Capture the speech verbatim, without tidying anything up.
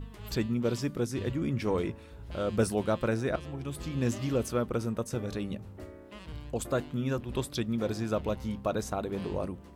přední verzi Prezi Edu Enjoy bez loga Prezi a s možností nezdílet své prezentace veřejně. Ostatní za tuto střední verzi zaplatí padesát devět dolarů.